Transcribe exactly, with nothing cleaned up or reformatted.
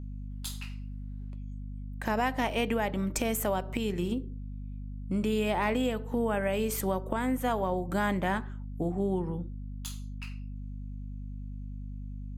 Kabaka Edward Mutesa wa pili ndiye aliyekuwa rais wa kwanza wa Uganda uhuru.